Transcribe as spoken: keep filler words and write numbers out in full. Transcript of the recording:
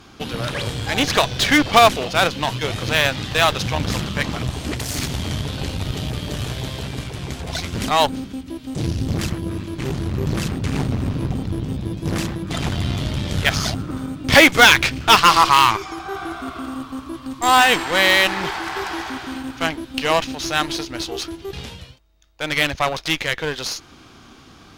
We'll do it. And he's got two purples. That is not good because they are, they are the strongest of the Pikmin. Oh. Yes. Payback! Ha ha ha ha! I win! Thank God for Samus's missiles. Then again, if I was D K, I could have just